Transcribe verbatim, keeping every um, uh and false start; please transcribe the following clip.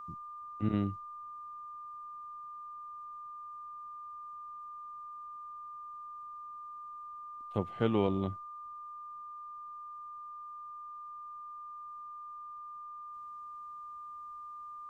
امم. طب حلو والله.